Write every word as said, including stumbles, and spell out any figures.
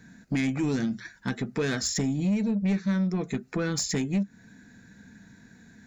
me ayudan a que pueda seguir viajando, a que pueda seguir